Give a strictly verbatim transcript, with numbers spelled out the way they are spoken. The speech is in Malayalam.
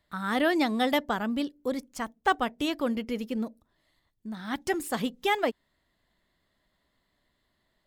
ആരോ ഞങ്ങളുടെ പറമ്പിൽ ഒരു ചത്ത പട്ടിയെ കൊണ്ടിട്ടിരിക്കുന്നു. നാറ്റം സഹിക്കാൻ വയ്യ.